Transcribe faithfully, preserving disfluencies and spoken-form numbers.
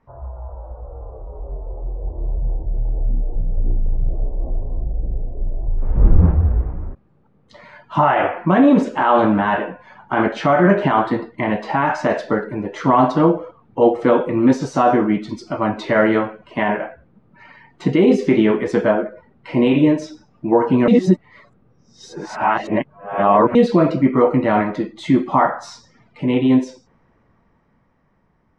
Hi, my name is Alan Madden. I'm a chartered accountant and a tax expert in the Toronto, Oakville, and Mississauga regions of Ontario, Canada. Today's video is about Canadians working abroad. Our video is going to be broken down into two parts. Canadians